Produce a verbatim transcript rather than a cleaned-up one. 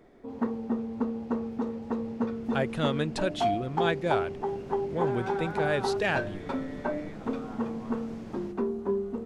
I come and touch you, and my God, one would think I have stabbed you.